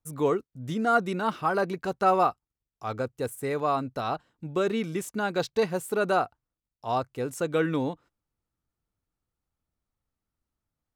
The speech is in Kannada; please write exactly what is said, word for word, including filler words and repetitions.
ಬಸ್ಗೊಳ್ ದಿನಾದಿನಾ ಹಾಳಾಗ್ಲಿಕತ್ತಾವ, ಅಗತ್ಯ ಸೇವಾ ಅಂತ ಬರೀ ಲಿಸ್ಟ್ನ್ಯಾಗಷ್ಟೇ ಹೆಸ್ರದ, ಆ ಕೆಲ್ಸಗಳ್ನೂ